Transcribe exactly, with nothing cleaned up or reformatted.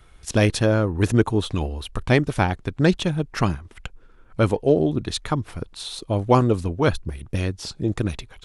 Its later rhythmical snores proclaimed the fact that nature had triumphed over all the discomforts of one of the worst-made beds in Connecticut.